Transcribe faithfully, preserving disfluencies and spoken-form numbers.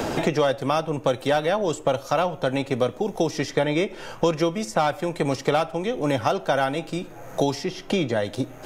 कि जो एतमाद उन पर किया गया वो उस पर खरा उतरने की भरपूर कोशिश करेंगे और जो भी सहाफ़ियों के मुश्किलात होंगे उन्हें हल कराने की कोशिश की जाएगी।